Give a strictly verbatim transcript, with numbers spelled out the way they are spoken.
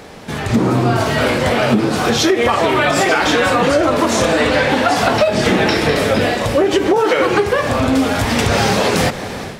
Where'd you put it?